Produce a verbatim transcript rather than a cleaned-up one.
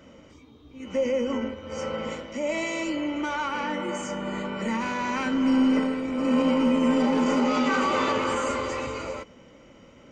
Deus tem mais pra mim.